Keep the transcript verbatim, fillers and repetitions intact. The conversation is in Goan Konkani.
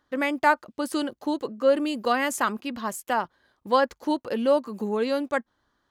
गॉवरमँटाक पसून खूब गरमी गोंया सामकी भासता, वत खूब लोक घुंवळ येवन पड